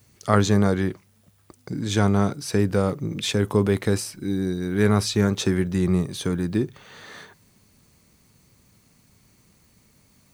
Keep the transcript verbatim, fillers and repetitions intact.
Arjenari, Jana Seyda, Şerko Bekes, e, Renascihan çevirdiğini söyledi.